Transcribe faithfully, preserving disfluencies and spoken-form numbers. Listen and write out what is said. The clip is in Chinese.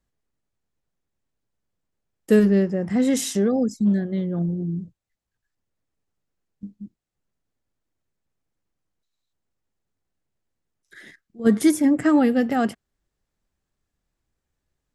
对对对，它是食肉性的那种鱼。我之前看过一个调查。